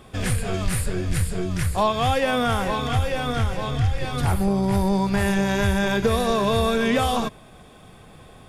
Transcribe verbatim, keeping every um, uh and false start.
آقای من تموم دنیا